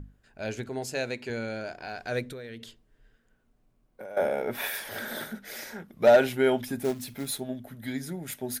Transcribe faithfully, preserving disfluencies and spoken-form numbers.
Euh, je vais commencer avec, euh, avec toi, Eric. Euh, Bah, je vais empiéter un petit peu sur mon coup de grisou. Je pense